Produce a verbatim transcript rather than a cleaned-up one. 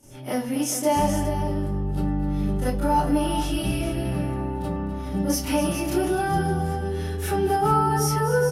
Every step that brought me here was paved with love from those who